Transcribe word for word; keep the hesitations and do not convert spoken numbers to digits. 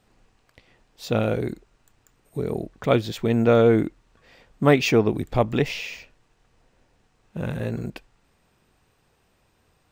So we'll close this window, make sure that we publish, and